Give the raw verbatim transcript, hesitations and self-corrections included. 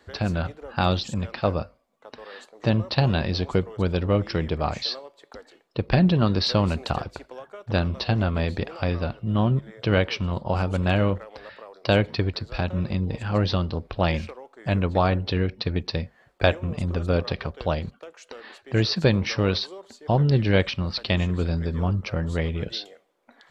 tenor housed in a cover. Then tenor is equipped with a rotary device. Depending on the sonar type, the antenna may be either non-directional or have a narrow directivity pattern in the horizontal plane and a wide directivity pattern in the vertical plane. The receiver ensures omnidirectional scanning within the monitoring radius.